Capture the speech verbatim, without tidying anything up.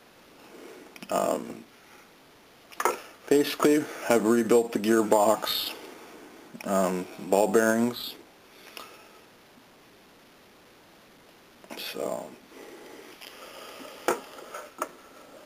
Um, basically, I've rebuilt the gearbox, um, ball bearings. So